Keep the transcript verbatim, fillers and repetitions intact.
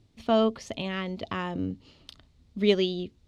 folks and um, really